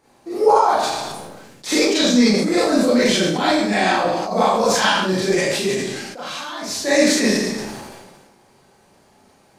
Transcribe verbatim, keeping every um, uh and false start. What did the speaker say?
What? Teachers need real information right now about what's happening to their kids. The high stakes is